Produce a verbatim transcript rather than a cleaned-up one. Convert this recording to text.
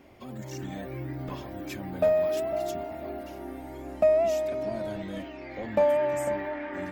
daha güçlüye, daha mükemmele ulaşmak için kullanır. İşte bu nedenle onunla tutkusu